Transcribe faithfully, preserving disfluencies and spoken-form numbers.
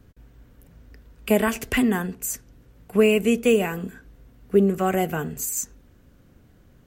Gerallt Pennant, Gwefydd Eang, Gwynfor Evans.